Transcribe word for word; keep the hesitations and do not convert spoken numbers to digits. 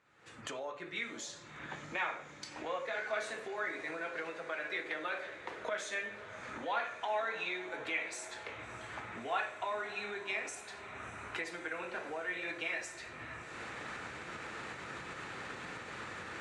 Dog abuse. Now, well, I've got a question for you. Tengo una pregunta para ti. Okay, look. Question. What are you against? What are you against? ¿Qué es mi pregunta? What are you against?